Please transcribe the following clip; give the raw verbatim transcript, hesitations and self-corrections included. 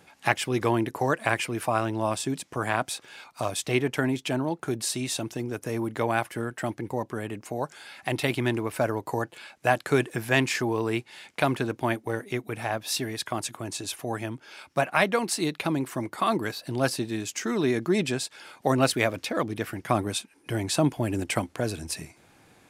actually going to court, actually filing lawsuits. Perhaps uh, state attorneys general could see something that they would go after Trump Incorporated for and take him into a federal court. That could eventually come to the point where it would have serious consequences for him. But I don't see it coming from Congress unless it is truly egregious or unless we have a terribly different Congress during some point in the Trump presidency.